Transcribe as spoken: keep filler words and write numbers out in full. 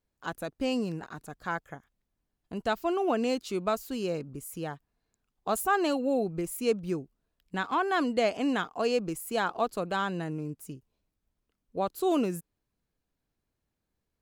atapanyin ne atakakra. Ntafo no wɔ n'akyiriba so yɛ besia. Ɔsane woo besia bio, na ɔnam dɛ na ɔyɛ besia a ɔtɔ do anan no nti, wɔtoo no